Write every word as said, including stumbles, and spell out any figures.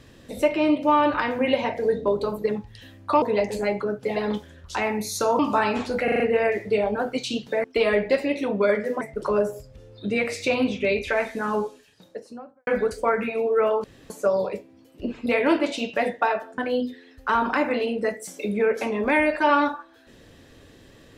The second one, I'm really happy with both of them. Glad that I got them. I am so combined together. They are not the cheapest. They are definitely worth it because the exchange rate right now, it's not very good for the euro. So it, they're not the cheapest by money. Um, I believe that if you're in America,